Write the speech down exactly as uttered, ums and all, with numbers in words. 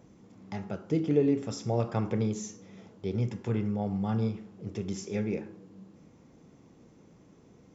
and particularly for smaller companies they need to put in more money into this area